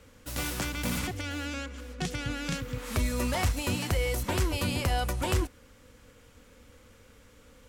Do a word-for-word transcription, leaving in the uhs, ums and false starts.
You make me this, bring me up, bring